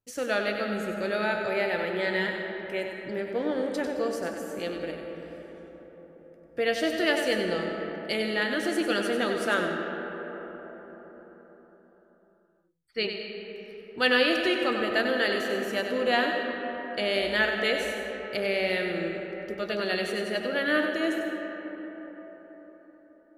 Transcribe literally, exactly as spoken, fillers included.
Eso lo hablé con mi psicóloga hoy a la mañana, que me pongo muchas cosas siempre. Pero yo estoy haciendo, en la, no sé si conocés la U S A M. Sí. Bueno, ahí estoy completando una licenciatura en artes. Eh, tipo tengo la licenciatura en artes